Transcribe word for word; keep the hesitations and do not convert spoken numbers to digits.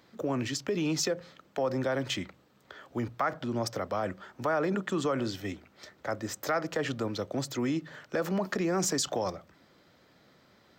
com anos de experiência, podem garantir. O impacto do nosso trabalho vai além do que os olhos veem. Cada estrada que ajudamos a construir leva uma criança à escola.